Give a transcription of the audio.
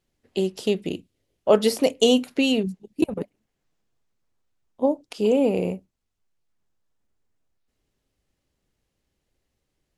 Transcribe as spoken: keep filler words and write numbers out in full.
एक ही पी, और जिसने एक पी वो भी है भाई। ओके।